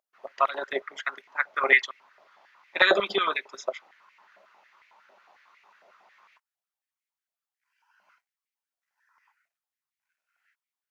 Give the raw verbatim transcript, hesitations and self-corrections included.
তারা যাতে একটু শান্তিতে থাকতে পারে এই জন্য। এটাকে তুমি কিভাবে দেখতেছো আসলে?